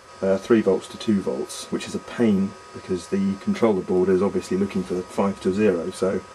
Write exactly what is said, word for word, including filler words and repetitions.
uh, three volts to two volts, which is a pain because the controller board is obviously looking for the five to zero, so